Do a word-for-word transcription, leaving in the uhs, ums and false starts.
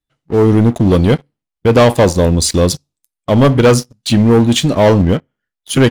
o ürünü kullanıyor ve daha fazla alması lazım. Ama biraz cimri olduğu için almıyor. Sürekli